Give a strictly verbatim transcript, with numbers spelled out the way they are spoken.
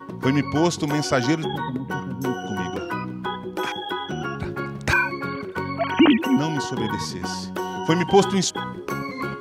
Foi-me posto o mensageiro comigo. Não me desobedecesse. Foi-me posto um